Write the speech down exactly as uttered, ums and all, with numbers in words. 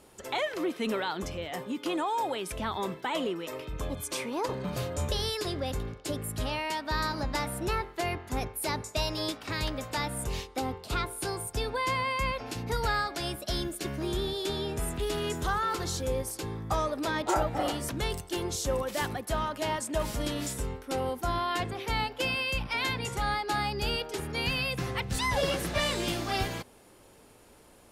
Everything around here. You can always count on Bailiwick. It's true. Bailiwick takes care of all of us, never puts up any kind of fuss. The castle steward who always aims to please. He polishes all of my trophies, making sure that my dog has no fleas. Provides a hanky anytime I need to sneeze. Achoo! He's Bailiwick.